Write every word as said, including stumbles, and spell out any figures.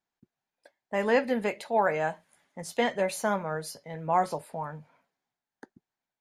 They lived in Victoria and spent their summers in Marsalforn.